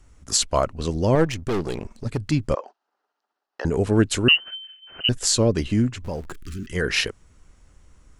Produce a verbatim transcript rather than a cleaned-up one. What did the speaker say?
The spot was a large building like a depot, and over its roof Smith saw the huge bulk of an airship.